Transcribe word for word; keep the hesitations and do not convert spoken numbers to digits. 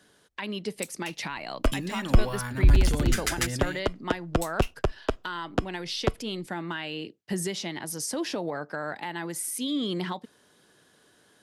I need to fix my child. I talked about this previously, but when I started my work, um, when I was shifting from my position as a social worker and I was seeing helping